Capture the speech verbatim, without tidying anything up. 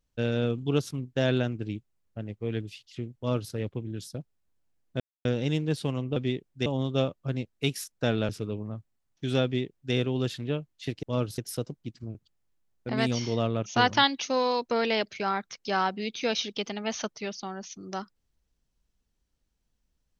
Ee, burasını değerlendireyim. Hani böyle bir fikri varsa yapabilirsem. Ee, eninde sonunda bir de onu da hani exit derlerse de buna. Güzel bir değere ulaşınca şirket varsa satıp gitmek. Ve milyon Evet. dolarlar kazanmak. Zaten çoğu böyle yapıyor artık ya. Büyütüyor şirketini ve satıyor sonrasında.